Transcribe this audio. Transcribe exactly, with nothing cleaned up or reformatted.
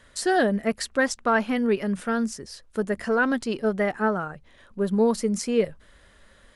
Concern expressed by Henry and Francis for the calamity of their ally was more sincere.